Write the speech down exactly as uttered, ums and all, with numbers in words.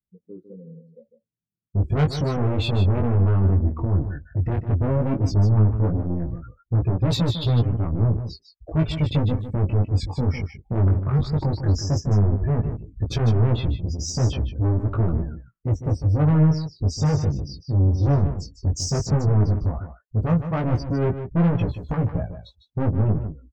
With transformation waiting around every corner, adaptability is more important than ever. When conditions change without notice, quick strategic thinking is crucial, and with obstacles consistently impending, determination is essential to overcome them. It's this vigilance, decisiveness, and resilience that sets our worlds apart. Without fighting spirit, we don't just fight battles, we win them.